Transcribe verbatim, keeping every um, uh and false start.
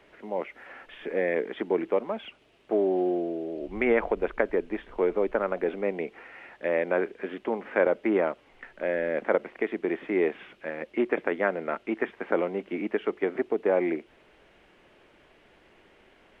αριθμός ε, συμπολιτών μας που μη έχοντας κάτι αντίστοιχο εδώ ήταν αναγκασμένοι ε, να ζητούν θεραπεία, ε, θεραπευτικές υπηρεσίες ε, είτε στα Γιάννενα, είτε στη Θεσσαλονίκη, είτε σε οποιαδήποτε άλλη